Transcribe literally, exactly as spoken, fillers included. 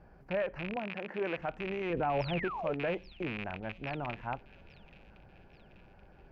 เททั้งวันทั้งคืนเลยครับที่นี่เราให้ทุกคนได้อิ่มหนำกันแน่นอนครับ